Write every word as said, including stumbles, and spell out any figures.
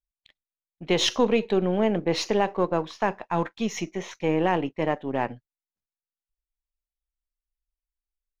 Deskubritu nuen bestelako gauzak aurki zitezkeela literaturan.